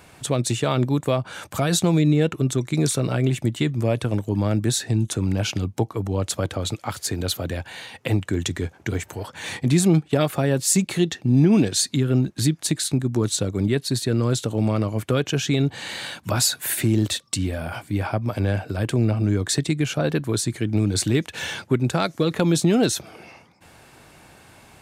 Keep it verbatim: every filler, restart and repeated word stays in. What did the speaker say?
zwanzig Jahren gut war, preisnominiert und so ging es dann eigentlich mit jedem weiteren Roman bis hin zum National Book Award zweitausendachtzehn. Das war der endgültige Durchbruch. In diesem Jahr feiert Sigrid Nunes ihren siebzigsten Geburtstag und jetzt ist ihr neuester Roman auch auf Deutsch erschienen. Was fehlt dir? Wir haben eine Leitung nach New York City geschaltet, wo Sigrid Nunes lebt. Guten Tag, welcome Miss Nunes.